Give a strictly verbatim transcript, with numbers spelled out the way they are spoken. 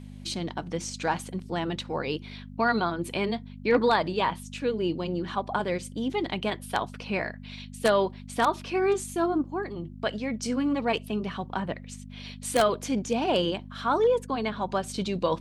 of the stress inflammatory hormones in your blood. Yes, truly, when you help others, even against self-care. So self-care is so important, but you're doing the right thing to help others. So today, Holly is going to help us to do both